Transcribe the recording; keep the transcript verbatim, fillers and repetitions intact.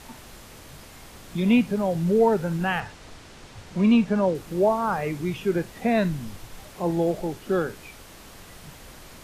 You need to know more than that. We need to know why we should attend a local church.